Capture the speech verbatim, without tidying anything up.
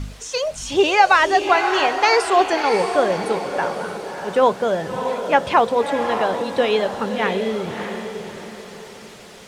新奇了吧这观念？但是说真的，我个人做不到啦。我觉得我个人要跳脱出那个一对一的框架，就是